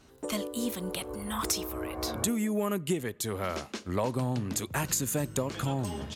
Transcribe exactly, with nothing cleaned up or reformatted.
They'll even get naughty for it. Do you want to give it to her? Log on to Axe Effect dot com.